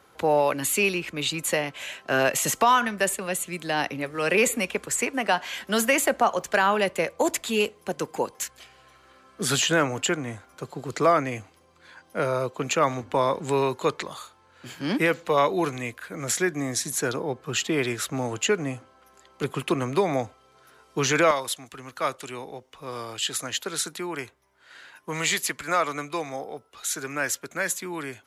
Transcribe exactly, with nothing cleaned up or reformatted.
po naseljih Mežice. Se spomnim, da sem vas videla in je bilo res nekaj posebnega. No, zdaj se pa odpravljate od kje pa do kod? Začnemo v Črni, tako kot lani, končamo pa v Kotlah. Uh-huh. Je pa urnik naslednji, sicer ob štirih smo v Črni, pri Kulturnem domu. V Žerjavu smo pri Merkatorju ob šestnajst štirideset uri. V Mežici pri Narodnem domu ob sedemnajst petnajst uri.